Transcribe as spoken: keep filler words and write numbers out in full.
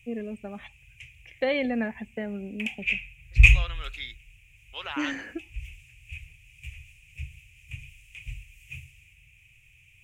خير لو سمحت، كفايه اللي انا حاساه من ناحيته. بسم الله ونعم الوكيل. بقولها عنه